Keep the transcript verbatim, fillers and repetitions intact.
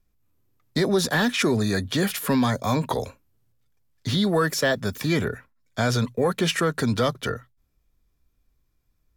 It was actually a gift from my uncle. He works at the theater as an orchestra conductor.